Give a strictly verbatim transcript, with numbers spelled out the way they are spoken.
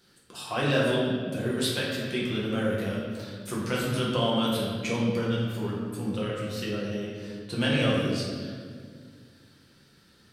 high-level, very respected people in America, from President Obama to John Brennan, former director of the C I A, to many others,